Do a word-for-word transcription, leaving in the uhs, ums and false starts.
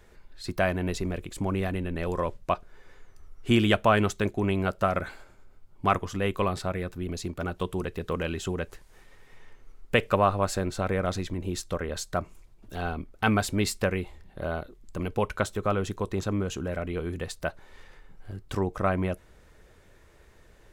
Sitä ennen esimerkiksi Moniääninen Eurooppa, Hiljapainosten kuningatar, Markus Leikolan sarjat, viimeisimpänä Totuudet ja todellisuudet, Pekka Vahvasen sarja rasismin historiasta, M S Mystery, tämmöinen podcast, joka löysi kotiinsa myös Yle Radio yhdestä, True Crimea.